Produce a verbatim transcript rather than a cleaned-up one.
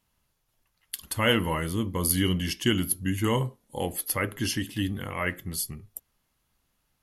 Teilweise basieren die Stierlitz-Bücher auf zeitgeschichtlichen Ereignissen.